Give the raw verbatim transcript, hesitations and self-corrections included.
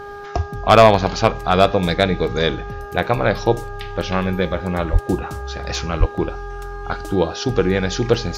Ahora vamos a pasar a datos mecánicos de él. La cámara de Hop personalmente me parece una locura, o sea, es una locura. Actúa súper bien, es súper